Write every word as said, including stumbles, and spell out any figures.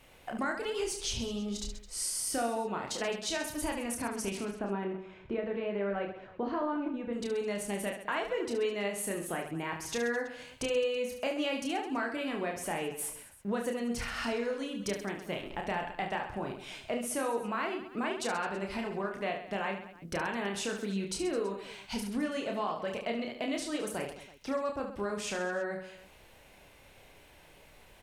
marketing has changed so much. And I just was having this conversation with someone the other day. They were like, well, how long have you been doing this? And I said, I've been doing this since like Napster days. And the idea of marketing on websites was an entirely different thing at that at that point. And so my my job and the kind of work that, that I've done, and I'm sure for you too, has really evolved. Like, and initially it was like, throw up a brochure,